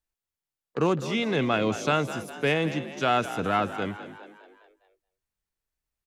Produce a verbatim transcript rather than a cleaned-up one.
Rodziny mają szansę spędzić czas razem.